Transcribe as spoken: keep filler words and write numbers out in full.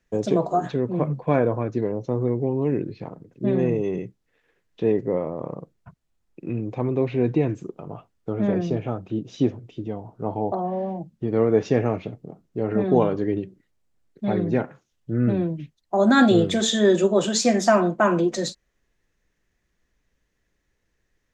呃，这这么快，就是快嗯快的话，基本上三四个工作日就下来了，因嗯为这个，嗯，他们都是电子的嘛，都是在线嗯，上提系统提交，然后哦，也都是在线上审核，要是过了嗯就给你发邮件嗯儿。嗯嗯，哦，那你就嗯。是如果是线上办理这